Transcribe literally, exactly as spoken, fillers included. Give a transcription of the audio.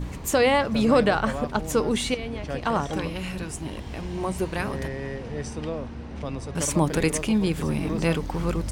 Co je výhoda a co už je nějaký alarm? To je hrozně moc dobrá otázka. S motorickým vývojem jde ruku v ruce